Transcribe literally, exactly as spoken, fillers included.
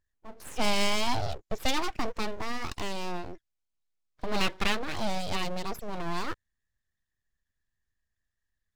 Sí, sígueme contando eh, como la trama y al menos una nueva.